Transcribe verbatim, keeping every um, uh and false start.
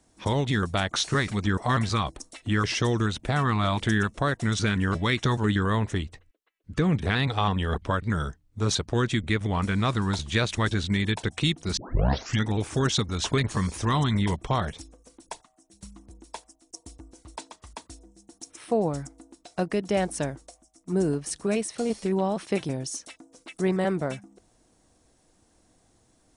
Hold your back straight with your arms up, your shoulders parallel to your partner's and your weight over your own feet. Don't hang on your partner. The support you give one another is just what is needed to keep the snuggle force of the swing from throwing you apart. four. A good dancer moves gracefully through all figures. Remember,